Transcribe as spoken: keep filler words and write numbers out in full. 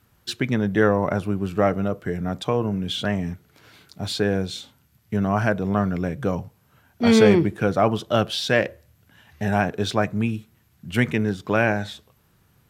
Speaking to Daryl as we was driving up here, and I told him this saying, I says, you know, I had to learn to let go. I mm. say, because I was upset, and I it's like me drinking this glass